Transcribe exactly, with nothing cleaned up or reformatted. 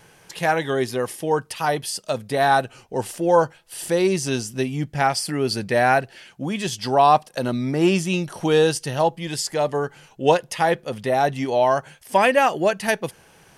categories. There are four types of dad, or four phases that you pass through as a dad. We just dropped an amazing quiz to help you discover what type of dad you are. Find out what type of